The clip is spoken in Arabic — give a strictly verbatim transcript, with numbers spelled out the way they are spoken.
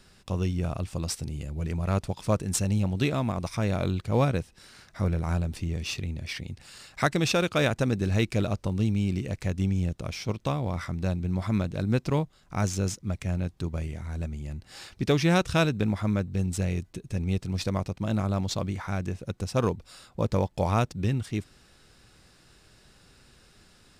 القضية الفلسطينية. والإمارات وقفات إنسانية مضيئة مع ضحايا الكوارث حول العالم في عشرين عشرين. حاكم الشارقة يعتمد الهيكل التنظيمي لأكاديمية الشرطة. وحمدان بن محمد المترو عزز مكانة دبي عالميا. بتوجيهات خالد بن محمد بن زايد تنمية المجتمع تطمئن على مصابي حادث التسرب. وتوقعات بن خيف